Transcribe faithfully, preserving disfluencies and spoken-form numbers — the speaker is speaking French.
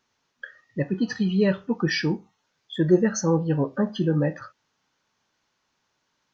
La petite rivière Pokeshaw se déverse à environ un kilomètre.